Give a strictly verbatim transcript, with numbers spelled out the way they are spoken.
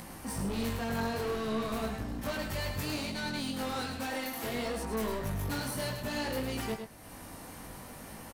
Smitarón, porque aquí no hay ningún parentesco, no se permite.